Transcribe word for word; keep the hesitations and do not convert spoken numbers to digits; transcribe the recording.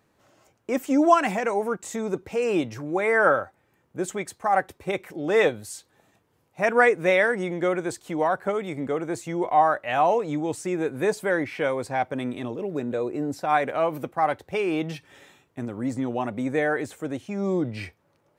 If you want to head over to the page where this week's product pick lives, head right there. You can go to this Q R code. You can go to this U R L. You will see that this very show is happening in a little window inside of the product page. And the reason you'll want to be there is for the huge